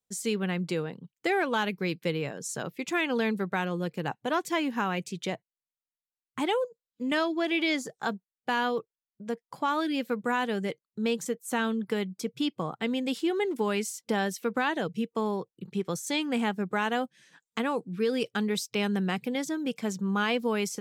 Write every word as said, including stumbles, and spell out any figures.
to see what I'm doing. There are a lot of great videos, so if you're trying to learn vibrato, look it up. But I'll tell you how I teach it. I don't know what it is about the quality of vibrato that makes it sound good to people. I mean, the human voice does vibrato. People, people sing, they have vibrato. I don't really understand the mechanism because my voice